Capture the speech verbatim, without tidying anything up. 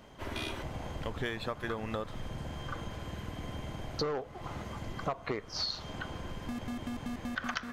Okay, ich hab wieder hundert. So, ab geht's.